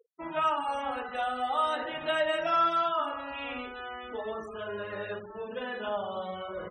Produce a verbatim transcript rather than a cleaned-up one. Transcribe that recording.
राजा हृदय राखी कौशलपुर राज।